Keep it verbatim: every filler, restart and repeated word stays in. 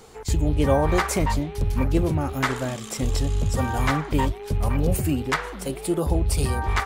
She gonna get all the attention. I'm gonna give her my undivided attention. Some long dick. I'm gonna feed her. Take her to the hotel.